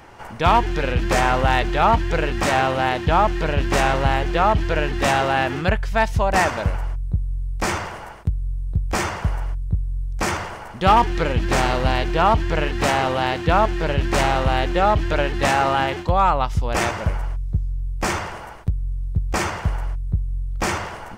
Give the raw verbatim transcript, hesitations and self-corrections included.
Dopperdele, dopperdele, dopperdele, dopperdele, mrkve forever. Dopperdele, dopperdele, dopperdele, dopperdele, koala forever.